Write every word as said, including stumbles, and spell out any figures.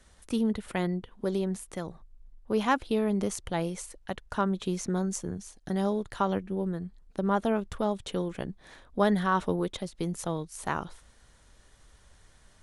Esteemed friend William Still, we have here in this place, at Comegys Munson's, an old coloured woman, the mother of twelve children, one half of which has been sold south.